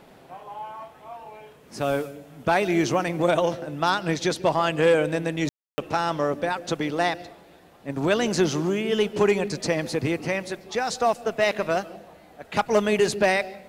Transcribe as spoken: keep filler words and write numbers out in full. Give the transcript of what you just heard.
So Bailey is running well, and Martin is just behind her, and then the New Zealander Palmer are about to be lapped. And Wellings is really putting it to Tamsett here. Tamsett just off the back of her, a couple of metres back.